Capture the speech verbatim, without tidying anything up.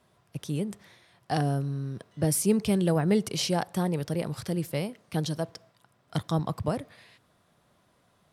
أكيد. بس يمكن لو عملت أشياء تانية بطريقة مختلفة كان جذبت أرقام أكبر.